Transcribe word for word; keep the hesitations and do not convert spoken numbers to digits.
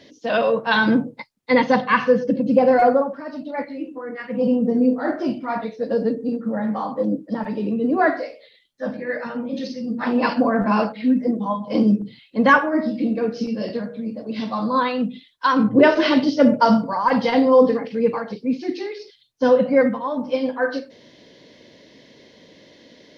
So um, N S F asked us to put together a little project directory for navigating the New Arctic projects for those of you who are involved in navigating the New Arctic. So if you're um, interested in finding out more about who's involved in, in that work, you can go to the directory that we have online. Um, we also have just a, a broad general directory of Arctic researchers. So if you're involved in Arctic